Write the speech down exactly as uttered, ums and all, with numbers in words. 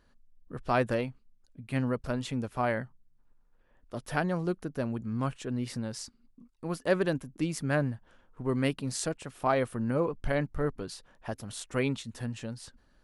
replied they, again replenishing the fire. D'Artagnan looked at them with much uneasiness. It was evident that these men, who were making such a fire for no apparent purpose, had some strange intentions.